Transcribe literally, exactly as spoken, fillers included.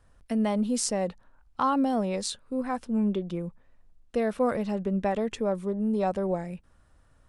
And then he said, Ah, Melius, who hath wounded you? Therefore it had been better to have ridden the other way.